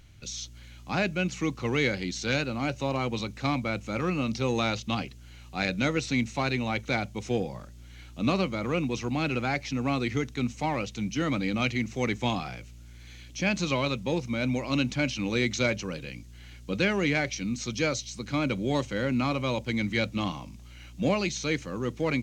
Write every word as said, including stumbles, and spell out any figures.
I had been through Korea, he said, and I thought I was a combat veteran until last night. I had never seen fighting like that before. Another veteran was reminded of action around the Hürtgen Forest in Germany in nineteen forty-five. Chances are that both men were unintentionally exaggerating, but their reaction suggests the kind of warfare now developing in Vietnam. Morley Safer, reporting